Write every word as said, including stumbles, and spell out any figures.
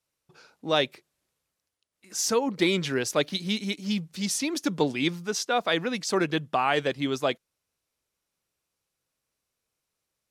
like so dangerous. Like he he he he seems to believe this stuff. I really sort of did buy that he was like,